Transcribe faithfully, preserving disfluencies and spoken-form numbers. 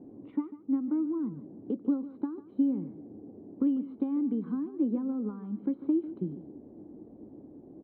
Track number one. It will stop here. Please stand behind the yellow line for safety.